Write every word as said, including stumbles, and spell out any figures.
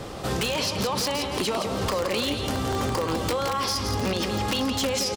diez, doce, yo corrí con todas mis pinches